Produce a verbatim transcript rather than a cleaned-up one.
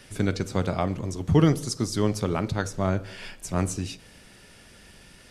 Findet jetzt heute Abend unsere Podiumsdiskussion zur Landtagswahl zwanzig